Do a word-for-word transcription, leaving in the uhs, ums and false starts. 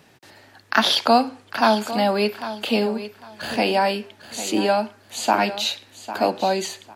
Allgo, Clawddnewydd, Cyw, Chaeau, Suo, Saets, Cowbois.